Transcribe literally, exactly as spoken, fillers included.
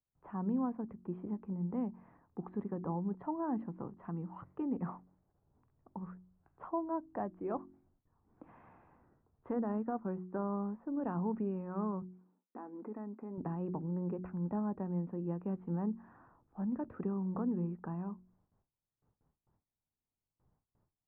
잠이 와서 듣기 시작했는데 목소리가 너무 청아하셔서 잠이 확 깨네요. 어, 청아까지요? 제 나이가 벌써 스물아홉이에요. 남들한텐 나이 먹는 게 당당하다면서 이야기하지만 뭔가 두려운 건 왜일까요?